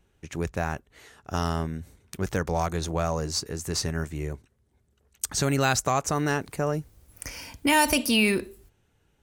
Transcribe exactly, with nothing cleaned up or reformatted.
with that, um, with their blog as well as, as this interview. So any last thoughts on that, Kelly? No, I think you